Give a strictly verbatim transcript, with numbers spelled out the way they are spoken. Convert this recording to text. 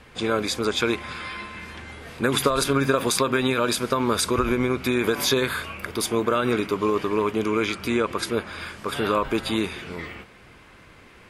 Když jsme začali, neustále jsme byli teda v oslabení, hráli jsme tam skoro dvě minuty ve třech, a to jsme ubránili, to bylo, to bylo hodně důležité a pak jsme, pak jsme v zápětí no,